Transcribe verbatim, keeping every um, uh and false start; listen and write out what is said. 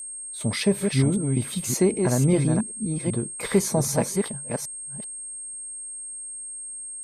Son chef-lieu est fixé à la mairie de Cressensac.